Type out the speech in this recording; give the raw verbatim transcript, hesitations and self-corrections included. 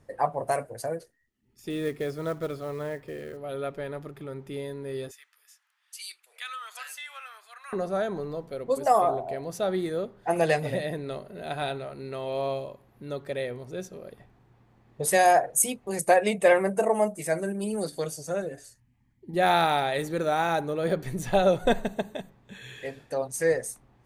aportar, pues, ¿sabes? Sí, de que es una persona que vale la pena porque lo entiende y así, pues. Sí, pues. Que a lo mejor sí o a lo mejor no, no sabemos, ¿no? Pero pues, pues no. Por lo que hemos sabido, ándale, ándale. Eh, no, ajá, no, no, no creemos eso, vaya. O sea, sí, pues está literalmente romantizando el mínimo esfuerzo, ¿sabes? Ya, es verdad, no lo había pensado. Entonces,